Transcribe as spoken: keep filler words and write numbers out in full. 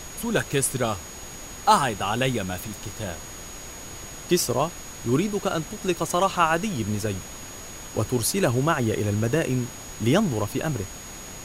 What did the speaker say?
قلت لكسرى: أعد علي ما في الكتاب. كسرى يريدك أن تطلق سراح عدي بن زيد وترسله معي إلى المدائن لينظر في أمره.